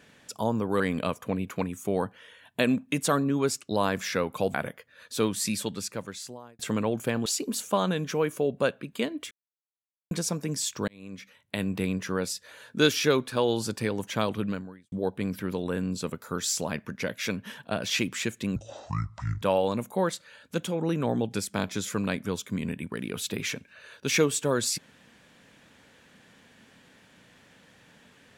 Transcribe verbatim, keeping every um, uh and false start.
on the ring of twenty twenty-four. And it's our newest live show called Attic. So Cecil discovers slides from an old family. Seems fun and joyful, but begin to into something strange and dangerous. The show tells a tale of childhood memories warping through the lens of a cursed slide projection, a shape-shifting creepy doll, and of course, the totally normal dispatches from Nightville's community radio station. The show stars